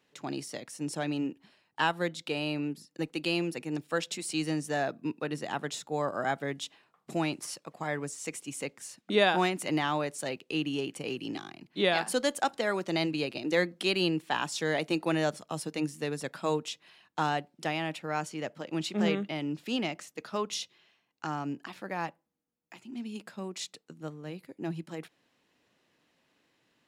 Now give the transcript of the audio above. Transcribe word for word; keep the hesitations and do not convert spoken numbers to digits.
twenty-six. And so, I mean, average games, like the games, like in the first two seasons, the what is it, average score or average points acquired was sixty-six yeah. points, and now it's like eighty-eight to eighty-nine. Yeah. yeah. So that's up there with an N B A game. They're getting faster. I think one of the also things, there was a coach, uh, Diana Taurasi, that played when she played mm-hmm. in Phoenix. The coach, um, I forgot, I think maybe he coached the Lakers. No, he played